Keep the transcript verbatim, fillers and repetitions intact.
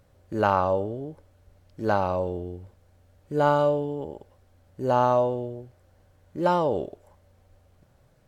เหลาเหลาเล่าเล่าเล่า